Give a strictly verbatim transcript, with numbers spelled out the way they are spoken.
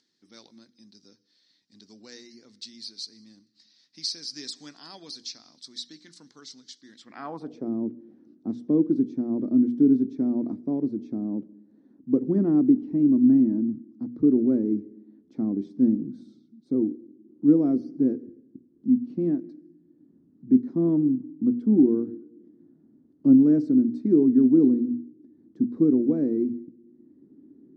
development into the into the way of Jesus. Amen. He says this, when I was a child, so he's speaking from personal experience. When I was a child, I spoke as a child, I understood as a child, I thought as a child. But when I became a man, I put away childish things. So realize that you can't become mature unless and until you're willing to put away